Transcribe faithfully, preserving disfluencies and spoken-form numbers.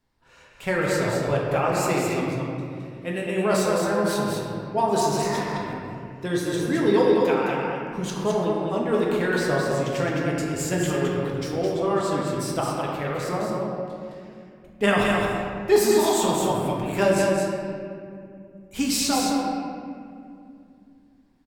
Carousel, but God saves them. And then they wrestle around. While this is happening, there's this really old guy who's crawling under the carousel as he's trying to get to the center where the controls are so he can stop the carousel. Now, this is also fun because he's so